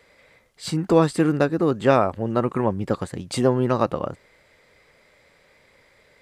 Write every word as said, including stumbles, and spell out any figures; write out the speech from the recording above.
浸透はしてるんだけど、じゃあホンダの車見たかさ、一度も見なかったから。